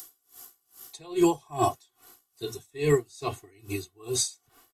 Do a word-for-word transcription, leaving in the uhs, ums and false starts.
Tell your heart that the fear of suffering is worse